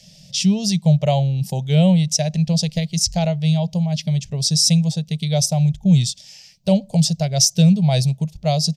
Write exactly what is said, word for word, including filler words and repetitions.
Choose e comprar um fogão e etcétera. Então, você quer que esse cara venha automaticamente para você sem você ter que gastar muito com isso. Então, como você está gastando mais no curto prazo, você